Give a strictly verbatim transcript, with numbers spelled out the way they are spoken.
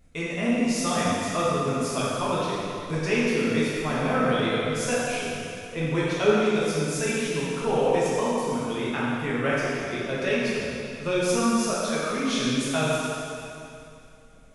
In any science other than psychology, the datum is primarily a perception, in which only the sensational core is ultimately and theoretically a datum, though some such accretions as